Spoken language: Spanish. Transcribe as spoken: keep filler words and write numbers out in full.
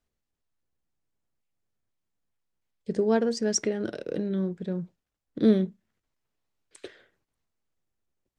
Que tú guardas y vas creando. eh, No, pero. mm,